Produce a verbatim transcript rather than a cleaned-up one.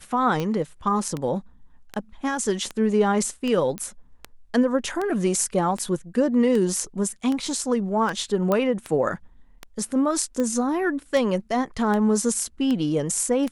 Find, if possible, a passage through the ice fields, and the return of these scouts with good news was anxiously watched and waited for, as the most desired thing at that time was a speedy and safe